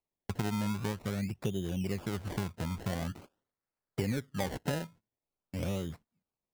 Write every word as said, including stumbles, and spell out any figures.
Filmlerinize falan dikkat edelim. Burası ofis ortamı falan. Demek başta ya